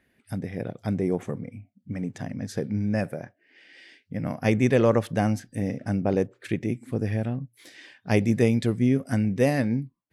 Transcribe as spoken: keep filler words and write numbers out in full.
and the Herald, and they offered me many times. I said, never. You know, I did a lot of dance uh, and ballet critique for the Herald. I did the interview, and then